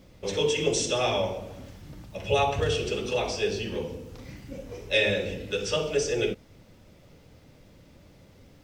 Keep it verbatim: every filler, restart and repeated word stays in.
Coach Eno's style, apply pressure till the clock says zero. And the toughness and the